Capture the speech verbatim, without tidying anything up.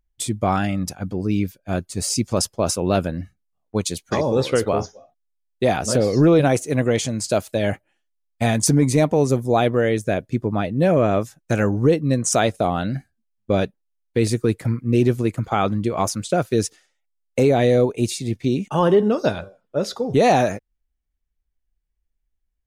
to bind, I believe, uh, to C plus plus eleven, which is pretty oh, cool that's very as well. Cool. Yeah, nice. So really nice integration stuff there. And some examples of libraries that people might know of that are written in Cython, but basically com- natively compiled and do awesome stuff is A I O H T T P. Oh, I didn't know that. That's cool. Yeah.